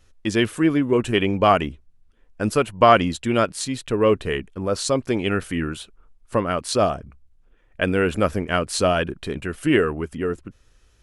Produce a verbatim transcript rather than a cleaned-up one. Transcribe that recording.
is a freely rotating body, and such bodies do not cease to rotate unless something interferes from outside, and there is nothing outside to interfere with the Earth.